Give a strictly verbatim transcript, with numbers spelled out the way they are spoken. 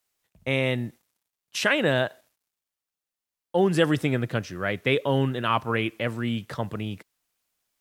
And China owns everything in the country, right? They own and operate every company